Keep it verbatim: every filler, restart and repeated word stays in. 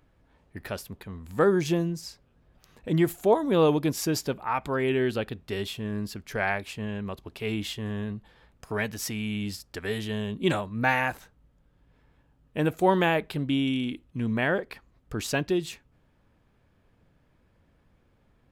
your custom conversions, and your formula will consist of operators like addition, subtraction, multiplication, parentheses, division, you know, math. And the format can be numeric, percentage,